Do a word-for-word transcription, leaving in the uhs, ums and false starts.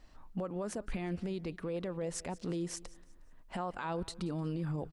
What was apparently the greater risk at least held out the only hope.